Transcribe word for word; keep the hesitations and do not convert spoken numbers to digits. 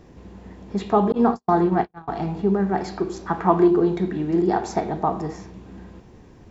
He's probably not smiling right now, and human rights groups are probably going to be really upset about this.